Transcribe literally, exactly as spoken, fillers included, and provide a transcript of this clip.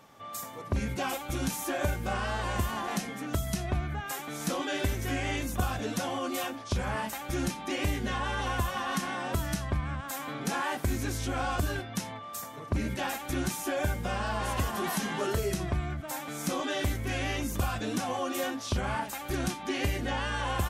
But we've got to survive, to survive. So many things Babylonian try to deny. Life is a struggle, but we've got to survive. So many things Babylonian try to deny.